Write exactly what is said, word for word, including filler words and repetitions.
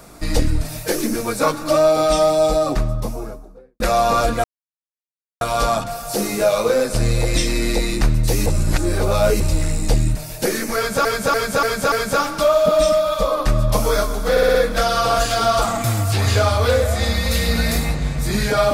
Eti mimi mwenzako mambo ya kupendana siyawezi siwezi Eti mwenzako mambo ya kupendana siyawezi